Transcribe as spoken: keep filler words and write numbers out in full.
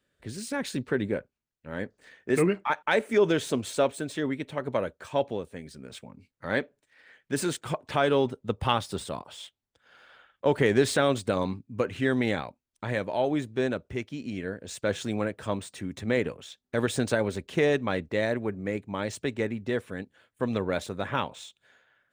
because this is actually pretty good. All right. This, okay. I, I feel there's some substance here. We could talk about a couple of things in this one. All right. This is titled The Pasta Sauce. Okay, this sounds dumb, but hear me out. I have always been a picky eater, especially when it comes to tomatoes. Ever since I was a kid, my dad would make my spaghetti different from the rest of the house.